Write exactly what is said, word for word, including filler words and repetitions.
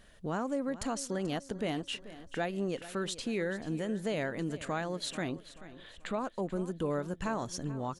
While they were tussling at the bench, dragging it first here and then there in the trial of strength, Trot opened the door of the palace and walked